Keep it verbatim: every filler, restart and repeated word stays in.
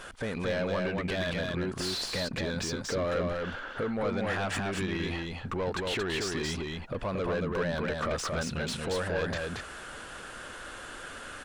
Faintly I wondered again at Ruth's scantiness of garb. Her more than half nudity dwelt curiously upon the red brand across Ventnor's forehead.